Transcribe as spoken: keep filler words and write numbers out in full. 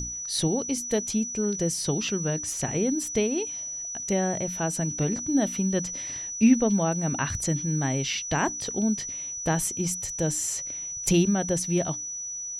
So ist der Titel des Social Work Science Day der F H Sankt Pölten. Er findet übermorgen am achtzehnten Mai statt und das ist das Thema, das wir auch